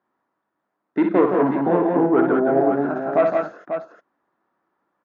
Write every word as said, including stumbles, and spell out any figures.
People from all over the world have passed